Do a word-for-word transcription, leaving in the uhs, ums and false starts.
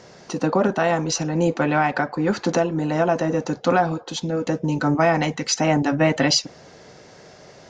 teda kordaajamisele nii palju aega, kui juhtudel, mil ei ole täidetud tuleohutusnõuded ning on vaja näiteks täiendav veetrass.